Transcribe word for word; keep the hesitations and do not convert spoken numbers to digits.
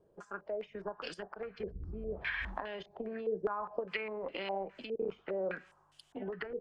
про те, що закриті всі шкільні заходи і людей